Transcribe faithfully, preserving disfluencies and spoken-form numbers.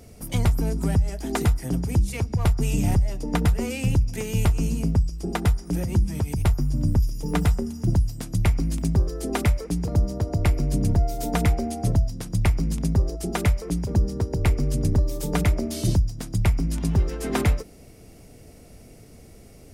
Instagram, they can appreciate what we have, baby, baby.